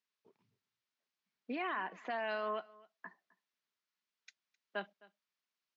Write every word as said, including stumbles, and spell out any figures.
Yeah. So the